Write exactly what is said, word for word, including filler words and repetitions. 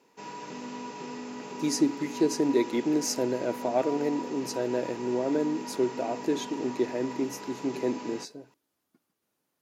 Diese Bücher sind Ergebnis seiner Erfahrungen und seiner enormen soldatischen und geheimdienstlichen Kenntnisse.